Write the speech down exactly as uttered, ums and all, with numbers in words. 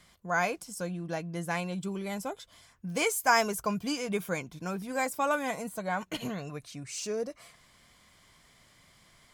right? So you like design your jewelry and such. This time is completely different. Now, if you guys follow me on Instagram, which you should,